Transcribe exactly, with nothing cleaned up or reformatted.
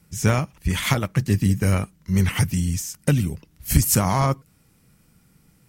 في حلقة جديدة من حديث اليوم. في الساعات